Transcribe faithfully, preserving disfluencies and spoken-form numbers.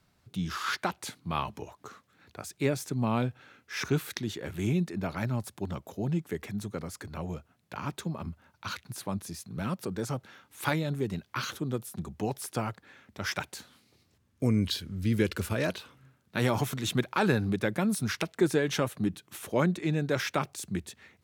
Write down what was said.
Die Stadt Marburg, das erste Mal schriftlich erwähnt in der Reinhardsbrunner Chronik. Wir kennen sogar das genaue Datum am achtundzwanzigsten März und deshalb feiern wir den achthundertsten Geburtstag der Stadt. Und wie wird gefeiert? Naja, hoffentlich mit allen, mit der ganzen Stadtgesellschaft, mit FreundInnen der Stadt, mit